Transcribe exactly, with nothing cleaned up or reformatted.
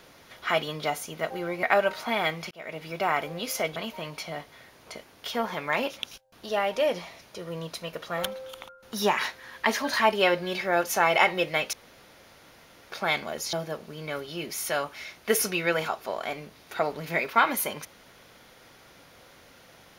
Heidi and Jesse, that we were out a plan to get rid of your dad, and you said anything to, to kill him, right? Yeah, I did. Do we need to make a plan? Yeah, I told Heidi I would meet her outside at midnight. Plan was to know that we know you, so this will be really helpful and probably very promising.